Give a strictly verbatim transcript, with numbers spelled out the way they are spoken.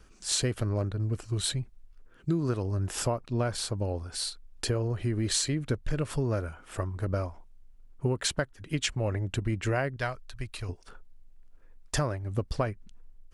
safe in London with Lucy, knew little and thought less of all this, till he received a pitiful letter from Gabelle, who expected each morning to be dragged out to be killed, telling of the plight